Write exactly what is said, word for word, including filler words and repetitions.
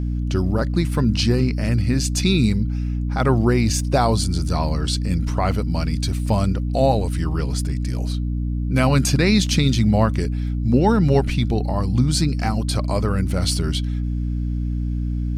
directly from Jay and his team how to raise thousands of dollars in private money to fund all of your real estate deals. Now, in today's changing market, more and more people are losing out to other investors